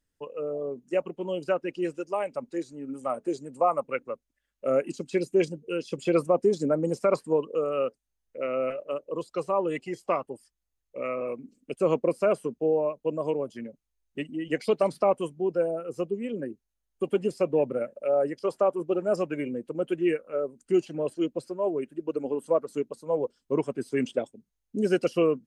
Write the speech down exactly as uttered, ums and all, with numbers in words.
я пропоную взяти якийсь дедлайн, там тижні, не знаю, тижні два, наприклад, і щоб через тижні, щоб через два тижні нам міністерство розказало, який статус цього процесу по, по нагородженню. І, якщо там статус буде задовільний, то тоді все добре. Якщо статус буде незадовільний, то ми тоді включимо свою постанову і тоді будемо голосувати свою постанову, рухатись своїм шляхом. Мені здається, що